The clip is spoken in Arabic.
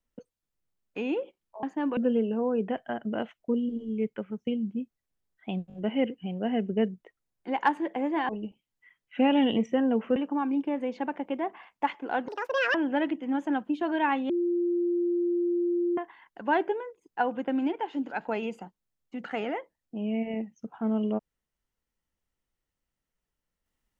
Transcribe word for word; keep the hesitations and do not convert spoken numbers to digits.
ايه. مثلا بدل اللي هو يدقق بقى في كل التفاصيل دي، هينبهر هينبهر بجد. لا اصل اساسا قولي. فعلا الانسان لو بيقول فضل. لك هم عاملين كده زي شبكه كده تحت الارض، لدرجه ان مثلا لو في شجره عينه فيتامينز او فيتامينات عشان تبقى كويسه، انت متخيله؟ ياه سبحان الله.